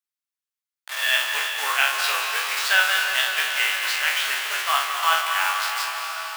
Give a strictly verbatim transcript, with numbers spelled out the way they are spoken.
And look for episode fifty-seven and fifty-eight. Just actually click on podcasts